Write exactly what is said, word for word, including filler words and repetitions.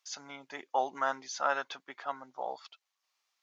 Suddenly the old man decided to become involved.